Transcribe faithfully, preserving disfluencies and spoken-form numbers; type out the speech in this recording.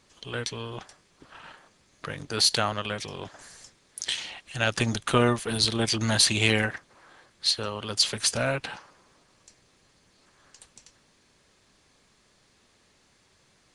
a little, bring this down a little. And I think the curve is a little messy here, so let's fix that.